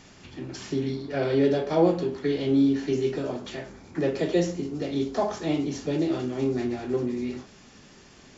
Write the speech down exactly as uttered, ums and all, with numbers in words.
silly uh you have the power to create any physical object the catches is that it talks and it's very annoying when you are alone with it